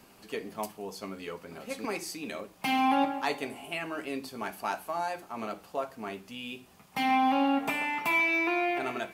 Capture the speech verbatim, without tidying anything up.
Getting comfortable with some of the open notes. Pick my C note. I can hammer into my flat five. I'm going to pluck my D. And I'm going to